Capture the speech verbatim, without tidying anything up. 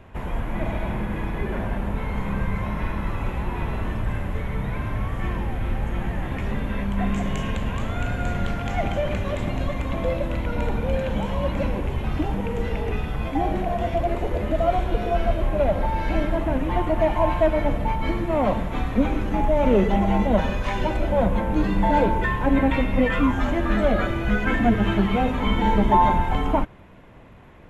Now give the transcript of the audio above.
一瞬で始まります。